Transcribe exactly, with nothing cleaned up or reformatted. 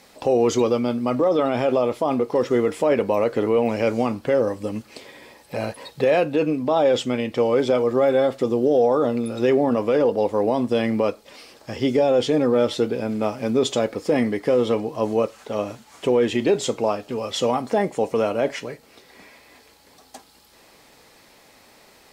hose with them, and my brother and I had a lot of fun, but of course we would fight about it because we only had one pair of them. Uh, Dad didn't buy us many toys. That was right after the war, and they weren't available for one thing, but uh, he got us interested in, uh, in this type of thing because of, of what uh, toys he did supply to us. So I'm thankful for that, actually.